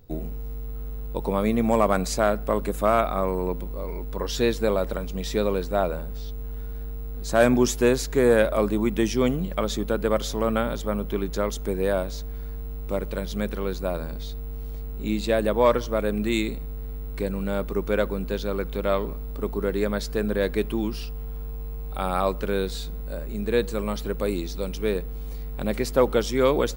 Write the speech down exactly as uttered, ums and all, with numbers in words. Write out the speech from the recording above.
o com a mínim molt avançat pel que fa al, al procés de la transmissió de les dades. Saben vostès que el divuit de juny a la ciutat de Barcelona es van utilitzar els P D As per transmetre les dades i ja llavors vàrem dir que en una propera contesa electoral procuraríem estendre aquest ús a altres indrets del nostre país. Doncs bé, en aquesta ocasió ho estem